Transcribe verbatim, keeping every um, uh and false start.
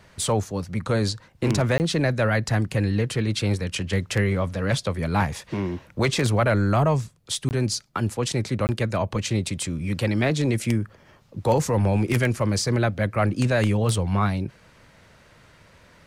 so forth, because mm. intervention at the right time can literally change the trajectory of the rest of your life, mm. which is what a lot of students unfortunately don't get the opportunity to. You can imagine if you go from home, even from a similar background, either yours or mine,